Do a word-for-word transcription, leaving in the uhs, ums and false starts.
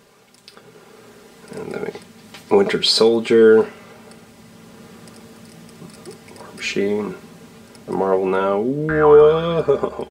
And then Winter Soldier, War Machine, the Marvel Now. Whoa!